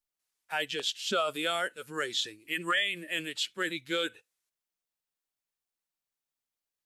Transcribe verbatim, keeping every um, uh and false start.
I just saw The Art of Racing in rain and it's pretty good.